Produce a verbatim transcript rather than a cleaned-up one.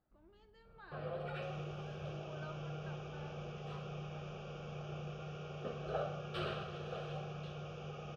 ก็ไม่ได้หมายถึงแล้วมันกลับมา